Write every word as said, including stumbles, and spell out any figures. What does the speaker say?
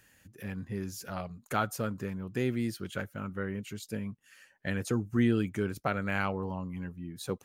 and his um, godson, Daniel Davies, which I found very interesting. And it's a really good, it's about an hour long interview. So